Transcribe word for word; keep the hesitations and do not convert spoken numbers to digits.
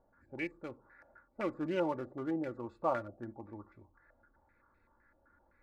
sredstev, saj ocenjujemo, da Slovenija zaostaja na tem področju.